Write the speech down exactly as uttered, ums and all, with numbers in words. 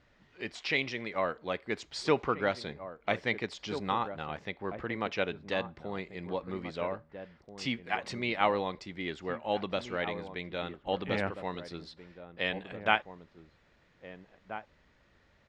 it's changing the art. Like, it's still progressing. I think it's just not now. I think we're pretty much at a dead point in what movies are. T V, to me, hour-long T V is where all the best writing is being done, all the best performances, and that